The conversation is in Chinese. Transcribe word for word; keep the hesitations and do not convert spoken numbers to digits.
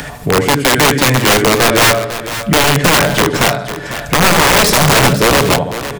我是绝对坚决说大家愿意看就看，然后有些想法很则的懂，